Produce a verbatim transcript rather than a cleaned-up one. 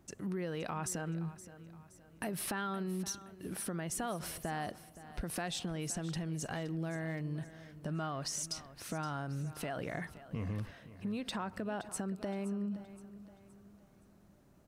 really awesome. I've found for myself that professionally, sometimes I learn the most from failure. Mm-hmm. Can you talk about something